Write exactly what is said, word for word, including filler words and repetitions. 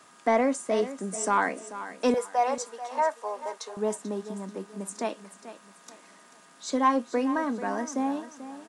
Better safe than sorry. It is better to be careful than to risk making a big mistake. Should I bring my umbrella today?